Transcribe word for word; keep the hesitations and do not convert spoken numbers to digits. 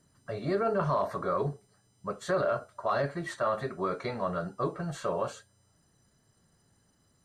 A year and a half ago, Mozilla quietly started working on an open source